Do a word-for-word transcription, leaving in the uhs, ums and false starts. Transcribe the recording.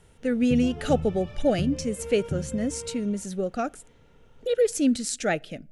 The really culpable point, his faithlessness to Missus Wilcox, never seemed to strike him.